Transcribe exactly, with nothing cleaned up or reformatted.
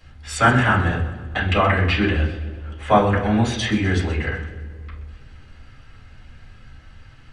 Son Hammet and daughter Judith followed almost two years later.